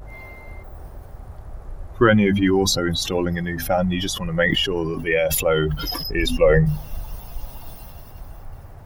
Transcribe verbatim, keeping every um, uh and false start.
For any of you also installing a new fan, you just want to make sure that the airflow is flowing